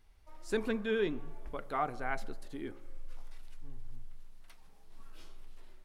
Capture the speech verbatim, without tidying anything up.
Simply doing what God has asked us to do.